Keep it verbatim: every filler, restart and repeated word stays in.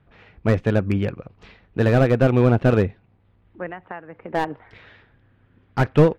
María Estela Villalba. Delegada, ¿qué tal? Muy buenas tardes. Buenas tardes, ¿qué tal? Acto